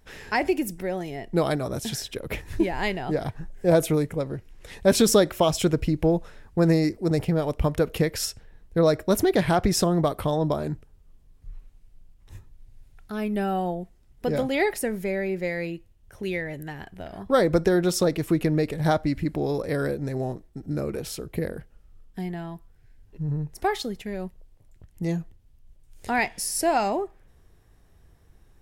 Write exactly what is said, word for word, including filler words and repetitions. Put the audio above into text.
I think it's brilliant. No, I know. That's just a joke. Yeah, I know. Yeah. yeah, that's really clever. That's just like Foster the People. When they when they came out with Pumped Up Kicks, they're like, let's make a happy song about Columbine. I know. But yeah. the lyrics are very, very clear in that, though. Right, but they're just like, if we can make it happy, people will air it and they won't notice or care. I know. Mm-hmm. It's partially true. Yeah. All right, so